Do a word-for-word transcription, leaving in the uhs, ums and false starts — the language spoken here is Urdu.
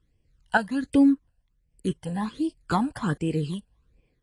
اگر تم اتنا ہی کم کھاتی رہی